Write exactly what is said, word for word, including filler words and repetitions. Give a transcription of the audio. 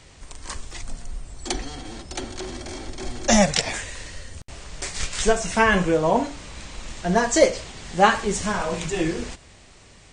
There we go. So that's the fan grill on, and that's it. That is how you do